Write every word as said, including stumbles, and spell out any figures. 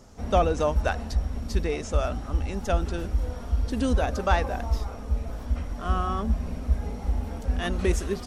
dollars off that today, so I'm in town to, to do that, to buy that. Um, and basically